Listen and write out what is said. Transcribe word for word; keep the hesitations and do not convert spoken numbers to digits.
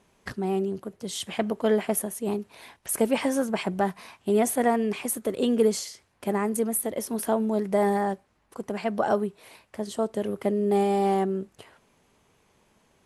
رخمة يعني، ما كنتش بحب كل الحصص يعني. بس كان في حصص بحبها. يعني مثلا حصة الانجليش كان عندي مستر اسمه صامويل ده، كنت بحبه قوي. كان شاطر وكان